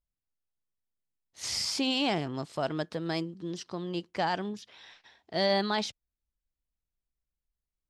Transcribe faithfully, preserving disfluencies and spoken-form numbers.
Sim, é uma forma também de nos comunicarmos, ah, mais